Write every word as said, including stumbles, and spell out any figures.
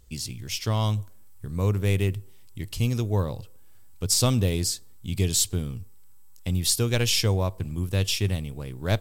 easy. You're strong, you're motivated, you're king of the world. But some days you get a spoon, and you still got to show up and move that shit anyway, rep